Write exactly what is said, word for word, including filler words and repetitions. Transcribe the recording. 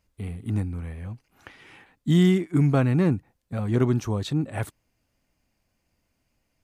예, 있는 노래예요. 이 음반에는 어, 여러분 좋아하시는 F